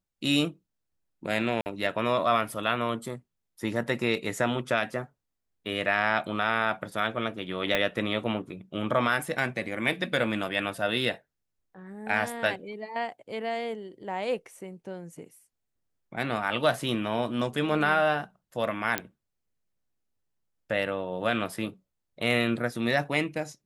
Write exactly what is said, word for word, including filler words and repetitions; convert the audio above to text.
Y bueno, ya cuando avanzó la noche, fíjate que esa muchacha era una persona con la que yo ya había tenido como que un romance anteriormente, pero mi novia no sabía. Ah, Hasta, era, era el, la ex entonces. bueno, algo así, no, no fuimos Mm. nada formal, pero bueno, sí. En resumidas cuentas,